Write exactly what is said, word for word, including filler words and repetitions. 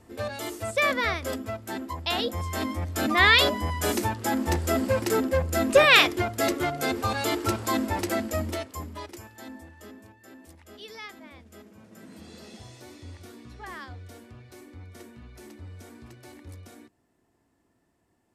seven, eight, nine, ten, eleven, twelve.